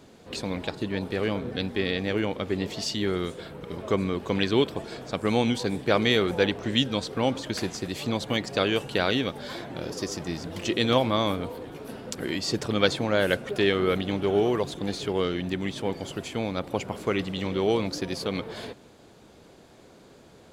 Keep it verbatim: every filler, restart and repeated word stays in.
qui sont dans le quartier du N P R U en bénéficient euh, comme, comme les autres. Simplement, nous, ça nous permet euh, d'aller plus vite dans ce plan, puisque c'est des financements extérieurs qui arrivent. Euh, c'est des budgets énormes. Hein. Et cette rénovation-là, elle a coûté euh, un million d'euros. Lorsqu'on est sur euh, une démolition-reconstruction, on approche parfois les dix millions d'euros, donc c'est des sommes